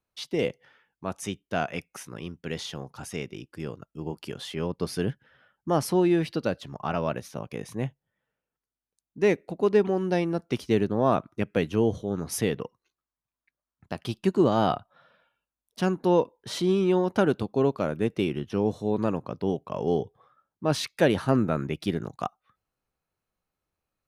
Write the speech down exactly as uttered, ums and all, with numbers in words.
して、まあ、Twitter X のインプレッションを稼いでいくような動きをしようとする。まあ、そういう人たちも現れてたわけですね。で、ここで問題になってきているのは、やっぱり情報の精度。だ結局は、ちゃんと信用たるところから出ている情報なのかどうかを、まあ、しっかり判断できるのか。